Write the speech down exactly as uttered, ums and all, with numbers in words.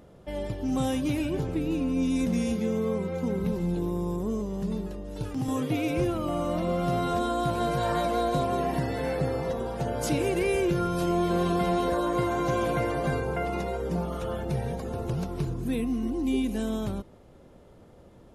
மயில் பீலியோ பூவோ மொழியோ சிறியோ வெண்ணிலா